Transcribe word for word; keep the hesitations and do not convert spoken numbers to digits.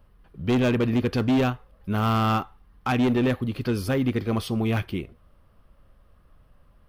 Bella alibadilika tabia na aliendelea kujikita zaidi katika masomo yake.